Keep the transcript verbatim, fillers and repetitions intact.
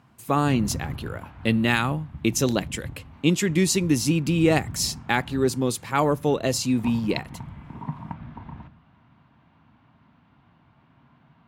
finds Acura, and now it's electric. Introducing the Z D X, Acura's most powerful S U V yet.